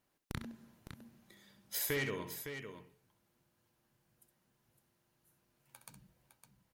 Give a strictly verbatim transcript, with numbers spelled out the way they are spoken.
Cero, cero.